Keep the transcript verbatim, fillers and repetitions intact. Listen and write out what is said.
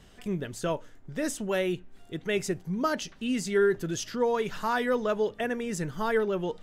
them. So this way, it makes it much easier to destroy higher level enemies and higher level